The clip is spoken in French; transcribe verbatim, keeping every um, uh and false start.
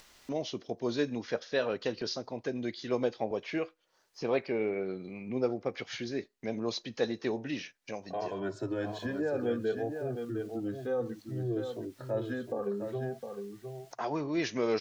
on se proposait de nous faire faire quelques cinquantaines de kilomètres en voiture. C'est vrai que nous n'avons pas pu refuser. Même l'hospitalité oblige, j'ai envie de ah, dire. Mais ça doit être ah, génial, même les rencontres que vous devez faire du coup, euh, sur le trajet, parler aux gens, parler aux gens. Ah oui, oui, je me,